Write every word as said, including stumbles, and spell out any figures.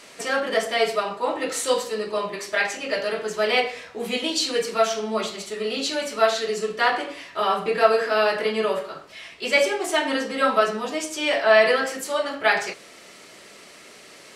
Хотела предоставить вам комплекс, собственный комплекс практики, который позволяет увеличивать вашу мощность, увеличивать ваши результаты в беговых тренировках. И затем мы с вами разберем возможности релаксационных практик.